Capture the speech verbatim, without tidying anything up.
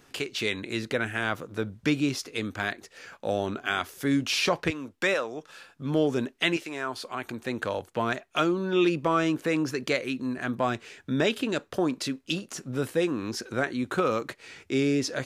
kitchen is going to have the biggest impact on our food shopping bill, more than anything else I can think of, by only buying things that get eaten and by making a point to eat the things that you cook is a